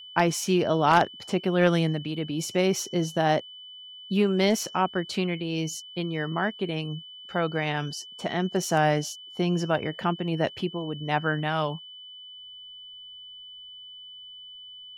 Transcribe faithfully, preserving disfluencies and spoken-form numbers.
I see a lot, particularly in the B two B space, is that you miss opportunities in your marketing programs to emphasize things about your company that people would never know.